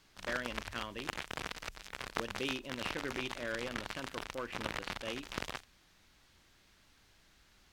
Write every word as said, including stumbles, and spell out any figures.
Berrien County, would be in the sugar beet area in the central portion of the state.